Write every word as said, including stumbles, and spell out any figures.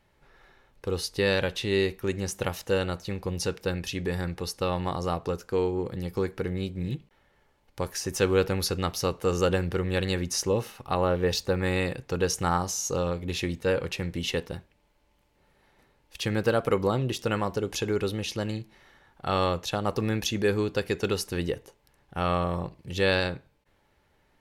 Prostě radši klidně stravte nad tím konceptem, příběhem, postavama a zápletkou několik prvních dní. Pak sice budete muset napsat za den průměrně víc slov, ale věřte mi, to jde s nás, když víte, o čem píšete. V čem je teda problém, když to nemáte dopředu rozmyšlený? Třeba na tom mým příběhu tak je to dost vidět. Že